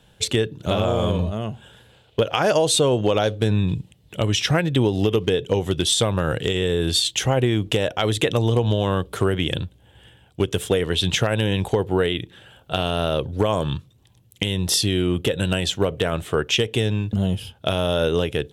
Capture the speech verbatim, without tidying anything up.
skit. Oh, um, oh. But I also, what I've been, I was trying to do a little bit over the summer is try to get, I was getting a little more Caribbean with the flavors and trying to incorporate uh, rum into getting a nice rub down for a chicken. Nice. Uh, like a